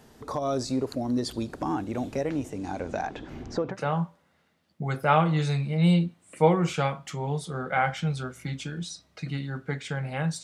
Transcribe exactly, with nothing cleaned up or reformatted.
cause you to form this weak bond. You don't get anything out of that. So without using any Photoshop tools or actions or features to get your picture enhanced,